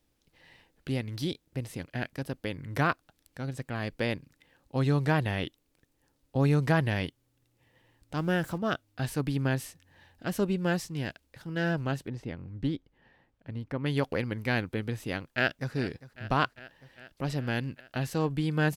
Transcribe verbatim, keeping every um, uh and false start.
เปลี่ยนกิเป็นเสียงอะก็จะเป็นกะก็จะกลายเป็นโอโยกะไนโอโยกะไนต่อมาคำว่าอาโซบิมัสอาโซบิมัสเนี่ยข้างหน้ามัสเป็นเสียงบิอันนี้ก็ไม่ยกเว้นเหมือนกันเป็นเป็นเสียงอะก็คือบะเพราะฉะนั้นอาโซบิมัส